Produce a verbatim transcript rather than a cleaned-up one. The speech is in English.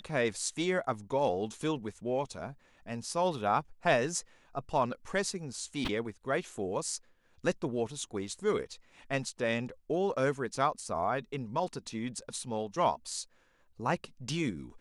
concave sphere of gold filled with water, and soldered up, has, upon pressing the sphere with great force, let the water squeeze through it, and stand all over its outside in multitudes of small drops, like dew,